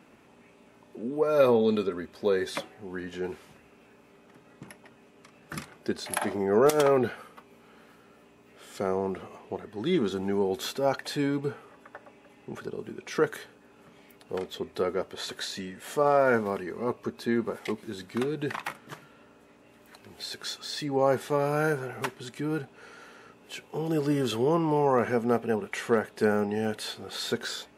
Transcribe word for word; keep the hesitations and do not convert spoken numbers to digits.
well into the replace region. Did some digging around, found what I believe is a new old stock tube. Hopefully that'll do the trick. Also dug up a six C five audio output tube, I hope is good. six C Y five, I hope is good. Which only leaves one more I have not been able to track down yet. The six